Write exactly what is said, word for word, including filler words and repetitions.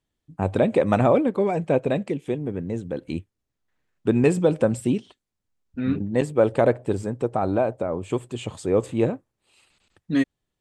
هترانك، ما انا هقول لك هو انت هترانك الفيلم بالنسبه لايه؟ بالنسبه لتمثيل، امم بالنسبه لكاركترز انت اتعلقت او شفت شخصيات فيها،